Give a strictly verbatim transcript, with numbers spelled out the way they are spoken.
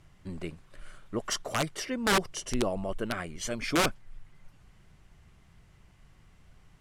Ending. Looks quite remote to your modern eyes, I'm sure.